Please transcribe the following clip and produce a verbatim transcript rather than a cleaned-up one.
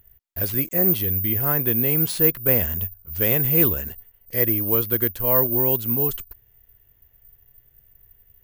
As the engine behind the namesake band, Van Halen, Eddie was the guitar world's most